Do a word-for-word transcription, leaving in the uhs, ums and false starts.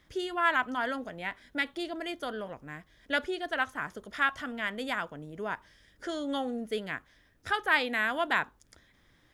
พี่ว่ารับน้อยลงกว่านี้แม็กกี้ก็ไม่ได้จนลงหรอกนะแล้วพี่ก็จะรักษาสุขภาพทำงานได้ยาวกว่านี้ด้วยคืองงจริงๆอ่ะเข้าใจนะว่าแบบ